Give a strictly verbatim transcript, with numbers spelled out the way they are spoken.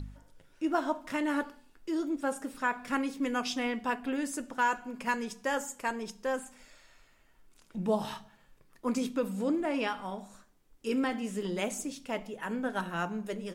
Überhaupt keiner hat irgendwas gefragt. Kann ich mir noch schnell ein paar Klöße braten? Kann ich das? Kann ich das? Boah. Und ich bewundere ja auch immer diese Lässigkeit, die andere haben, wenn ihre